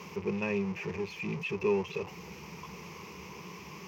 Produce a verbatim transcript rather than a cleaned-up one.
of a name for his future daughter.